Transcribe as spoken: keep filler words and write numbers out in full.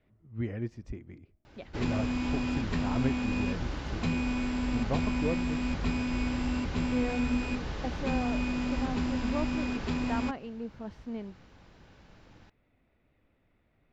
reality-tv. Ja. Eller to telegramme i reality-tv. Men hvorfor gjorde den det? Øhm, altså, det har sådan håbet, det stammer egentlig fra sådan en